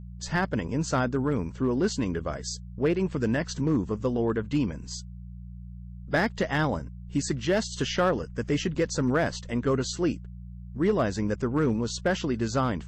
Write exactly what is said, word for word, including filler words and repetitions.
It's happening inside the room through a listening device, waiting for the next move of the Lord of Demons. Back to Alan, he suggests to Charlotte that they should get some rest and go to sleep, realizing that the room was specially designed